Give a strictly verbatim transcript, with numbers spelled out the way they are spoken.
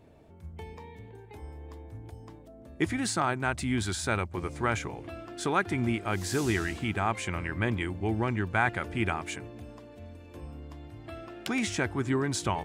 If you decide not to use a setup with a threshold, selecting the auxiliary heat option on your menu will run your backup heat option. Please check with your installer.